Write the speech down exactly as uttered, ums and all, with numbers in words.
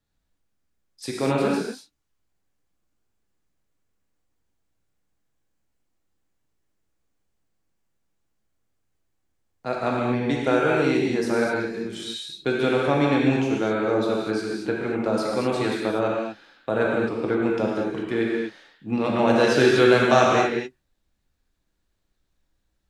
¿Sí conoces? A, a mí me invitaron y, y esa, eh, pues pues yo no caminé mucho, la verdad, o sea, pues te preguntaba si conocías para, para de pronto preguntarte, porque no, no vaya a ser yo la embarre.